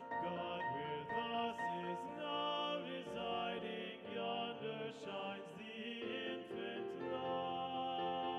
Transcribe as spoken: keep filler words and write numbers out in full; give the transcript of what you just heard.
God with us is now residing, yonder shines the infant light.